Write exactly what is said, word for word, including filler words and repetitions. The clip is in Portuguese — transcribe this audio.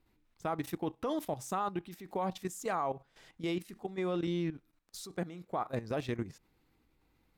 sabe? Ficou tão forçado que ficou artificial. E aí ficou meio ali Superman quatro. É exagero isso.